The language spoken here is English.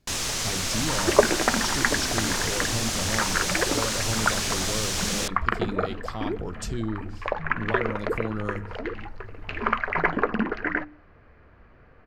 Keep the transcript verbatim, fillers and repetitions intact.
idea street to street or home to home, or at home is actually worth, and picking a comp or two right around the corner